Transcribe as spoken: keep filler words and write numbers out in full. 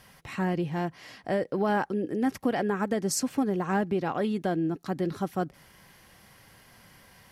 بحارها، ونذكر أن عدد السفن العابرة أيضا قد انخفض.